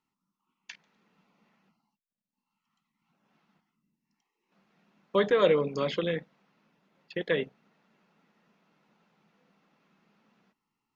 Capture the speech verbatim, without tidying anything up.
হইতে পারে বন্ধু, আসলে সেটাই।